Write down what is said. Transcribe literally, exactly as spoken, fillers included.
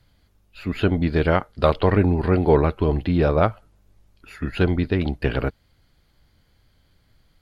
Zuzenbidera datorren hurrengo olatu handia da zuzenbide integratiboa.